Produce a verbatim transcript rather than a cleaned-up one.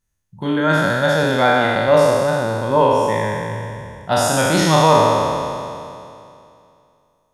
كل مثلا الناس اللي بعديها خلاص مثلا خلاص يعني، اصل مفيش مفر.